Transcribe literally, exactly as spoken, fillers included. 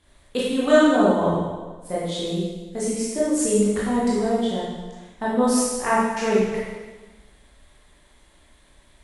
"If you will know all," said she, as he still seemed inclined to urge her, "I must have drink."